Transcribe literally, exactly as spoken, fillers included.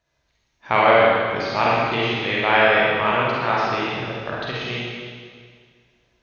However, this modification may violate monotonicity and the partitioning.